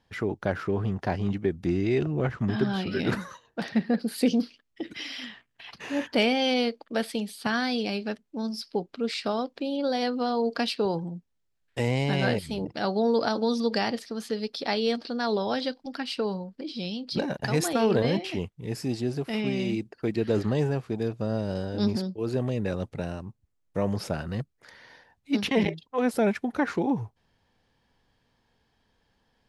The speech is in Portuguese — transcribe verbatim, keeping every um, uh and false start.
Cachorro, cachorro em carrinho de bebê, eu acho muito Ai, absurdo. é. Sim. E até, assim, sai, aí vai, vamos supor, pro shopping e leva o cachorro. Agora, É, assim, algum lu- alguns lugares que você vê que aí entra na loja com o cachorro. Gente, na, calma aí, né? restaurante. Esses dias eu É. fui, foi Dia das Mães, né? Eu fui levar minha Uhum, esposa e a mãe dela pra, pra almoçar, né? E tinha uhum. gente no restaurante com cachorro.